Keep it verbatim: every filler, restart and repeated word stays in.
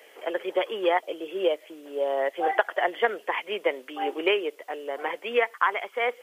الغذائية اللي هي في في منطقة الجم تحديدا بولاية المهدية على أساس